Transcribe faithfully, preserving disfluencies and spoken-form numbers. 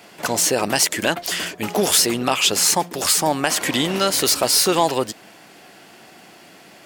Cancer masculin, une course et une marche cent pour cent masculine, ce sera ce vendredi.